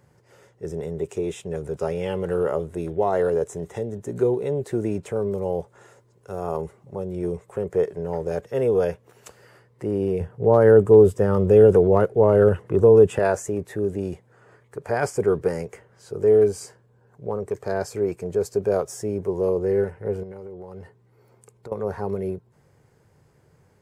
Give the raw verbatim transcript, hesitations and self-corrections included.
is an indication of the diameter of the wire that's intended to go into the terminal uh, when you crimp it and all that. Anyway, the wire goes down there, the white wire below the chassis to the capacitor bank. So there's one capacitor you can just about see below there. There's another one. Don't know how many